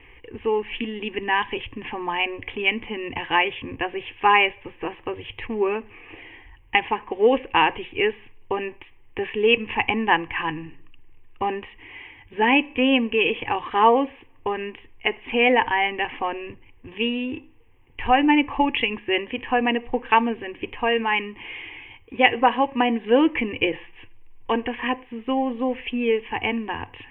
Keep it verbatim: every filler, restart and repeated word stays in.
so viele liebe Nachrichten von meinen Klientinnen erreichen, dass ich weiß, dass das, was ich tue, einfach großartig ist und das Leben verändern kann. Und seitdem gehe ich auch raus und erzähle allen davon, wie toll meine Coachings sind, wie toll meine Programme sind, wie toll mein, ja überhaupt mein Wirken ist. Und das hat so, so viel verändert.